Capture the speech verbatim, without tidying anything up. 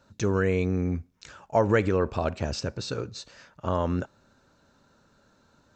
during our regular podcast episodes. Um,